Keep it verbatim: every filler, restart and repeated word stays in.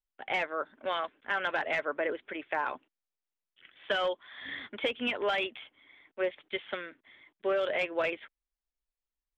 ever. Well, I don't know about ever, but it was pretty foul. So I'm taking it light with just some boiled egg whites